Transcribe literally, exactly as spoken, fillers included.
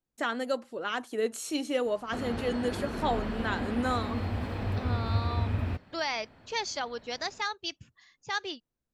像那个普拉提的器械，我发现真的是好难呢。嗯，对，确实，我觉得相比相比